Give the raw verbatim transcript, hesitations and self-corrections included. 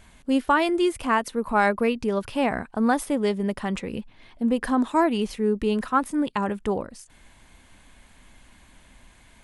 We find these cats require a great deal of care unless they live in the country, and become hardy through being constantly out of doors.